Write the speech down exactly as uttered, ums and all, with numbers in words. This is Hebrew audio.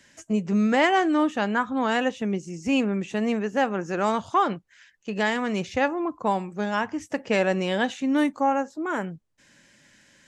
נדמה לנו שאנחנו אלה שמזיזים ומשנים וזה, אבל זה לא נכון. כי גם אם אני אשב במקום ורק אסתכל, אני אראה שינוי כל הזמן.